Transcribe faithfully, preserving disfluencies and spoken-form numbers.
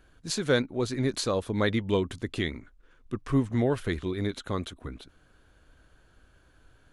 This event was in itself a mighty blow to the king, but proved more fatal in its consequences.